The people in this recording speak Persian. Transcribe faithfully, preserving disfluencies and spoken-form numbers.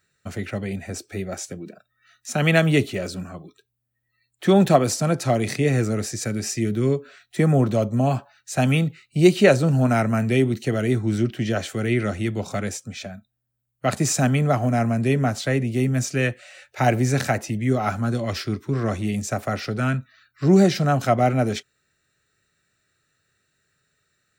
فکرها به این حزب پیوسته بودن. سمین هم یکی از اونها بود. توی اون تابستان تاریخی هزار و سیصد و سی و دو توی مرداد ماه سمین یکی از اون هنرمندایی بود که برای حضور تو جشنواره راهی بخارست میشن. وقتی سمین و هنرمندای مطرح دیگه‌ای مثل پرویز خطیبی و احمد عاشورپور راهی این سفر شدن، روحشون هم خبر نداشت